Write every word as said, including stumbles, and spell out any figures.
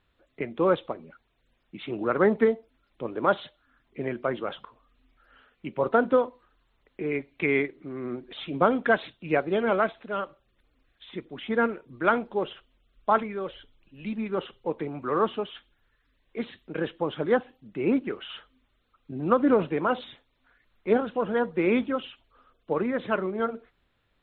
en toda España y singularmente, donde más, en el País Vasco. Y por tanto, eh, que mmm, Simancas y Adriana Lastra se pusieran blancos, pálidos, lívidos o temblorosos es responsabilidad de ellos, no de los demás. Es responsabilidad de ellos por ir a esa reunión